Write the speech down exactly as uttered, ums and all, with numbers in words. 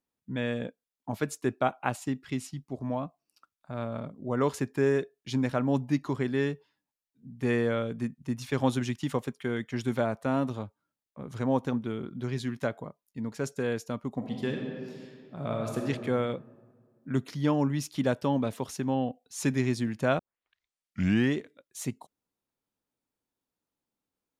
mais en fait, c'était pas assez précis pour moi. Heu, ou alors c'était généralement décorrélé des, heu, des des différents objectifs en fait que que je devais atteindre, heu, vraiment en termes de de résultats, quoi. Et donc ça, c'était c'était un peu compliqué. Heu, c'est-à-dire que le client, lui, ce qu'il attend, bah, forcément, c'est des résultats et c'est